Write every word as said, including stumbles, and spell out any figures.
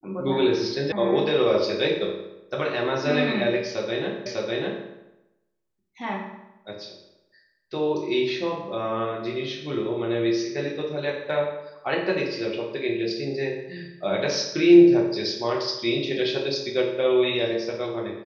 Google assistant ওদেরও আছে, তাই তো? তারপর অ্যামাজনের অ্যালেক্সা, তাই না? তাই না? হ্যাঁ। আচ্ছা, তো এইসব জিনিসগুলো মানে বেসিক্যালি তো তাহলে একটা আরেকটা দেখছিলাম সব থেকে ইন্টারেস্টিং যে আহ, একটা স্ক্রিন থাকছে, স্মার্ট স্ক্রিন, সেটার সাথে স্পিকারটা ওই অ্যালেক্সাটাও কানেক্ট